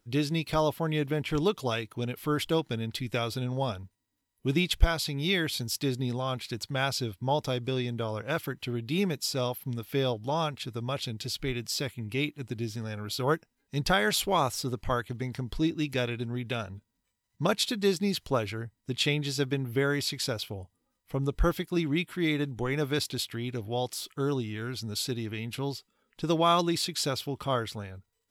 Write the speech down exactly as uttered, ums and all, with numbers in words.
Disney California Adventure look like when it first opened in two thousand one? With each passing year since Disney launched its massive multi-billion dollar effort to redeem itself from the failed launch of the much-anticipated second gate at the Disneyland Resort, entire swaths of the park have been completely gutted and redone. Much to Disney's pleasure, the changes have been very successful. From the perfectly recreated Buena Vista Street of Walt's early years in the City of Angels to the wildly successful Cars Land.